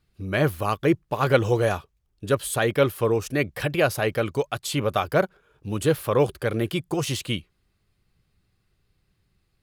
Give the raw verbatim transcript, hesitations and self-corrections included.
میں واقعی پاگل ہو گیا جب سائیکل فروش نے گھٹیا سائیکل کو اچھی بتا کر مجھے فروخت کرنے کی کوشش کی۔